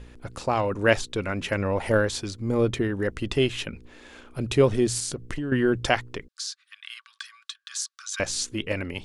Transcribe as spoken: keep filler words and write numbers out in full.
A cloud rested on General Harris's military reputation until his superior tactics enabled him to dispossess the enemy.